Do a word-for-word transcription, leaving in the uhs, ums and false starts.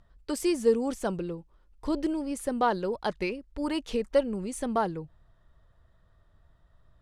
ਤੁਸੀਂ ਜ਼ਰੂਰ ਸੰਭਲ਼ੋ, ਖੁਦ ਨੂੰ ਵੀ ਸੰਭਾਲੋ ਅਤੇ ਪੂਰੇ ਖੇਤਰ ਨੂੰ ਵੀ ਸੰਭਾਲੋ।